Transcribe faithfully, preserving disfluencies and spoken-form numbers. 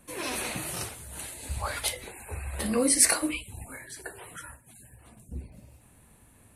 What? The noise is coming. Where is it coming from?